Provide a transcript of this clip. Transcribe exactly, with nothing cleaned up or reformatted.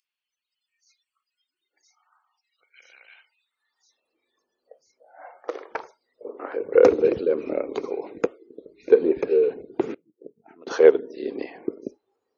الإسلام نقول تأليف أحمد خير الديني.